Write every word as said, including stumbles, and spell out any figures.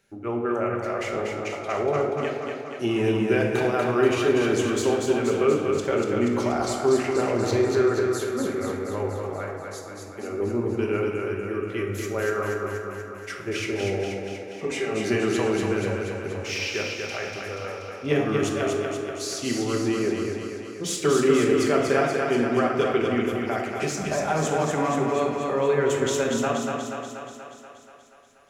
Bill Gurman, Taiwan. And that collaboration has resulted in a boat that's kind of a new class version of Alexander. It's really, you know, a little bit of the European flair, traditional. Alexander's always been a ship type of, yeah, seaworthy and sturdy, and it's got that been wrapped up in a beautiful package. I was walking around the boat earlier as we're setting up.